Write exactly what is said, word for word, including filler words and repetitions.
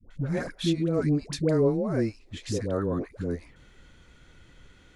Perhaps you'd like me to go away, she said ironically.